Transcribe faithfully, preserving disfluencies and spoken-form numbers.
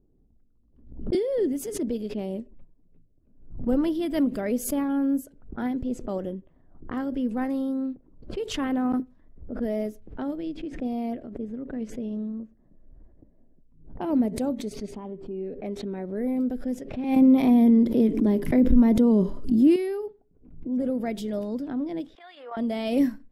Ooh, this is a bigger cave. When we hear them ghost sounds, I'm peace bolden. I will be running to China because I will be too scared of these little ghost things. Oh, my dog just decided to enter my room because it can, and it like opened my door. You little Reginald, I'm gonna kill you one day.